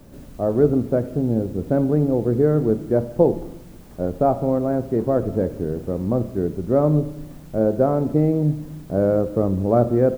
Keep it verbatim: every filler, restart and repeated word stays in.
Our rhythm section is assembling over here with Jeff Pope, a sophomore in landscape architecture from Munster at the drums, uh, Don King uh, from Lafayette